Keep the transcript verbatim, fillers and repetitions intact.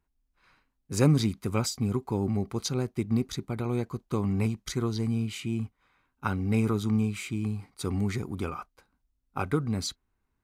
Zemřít vlastní rukou mu po celé ty dny připadalo jako to nejpřirozenější a nejrozumnější, co může udělat. A dodnes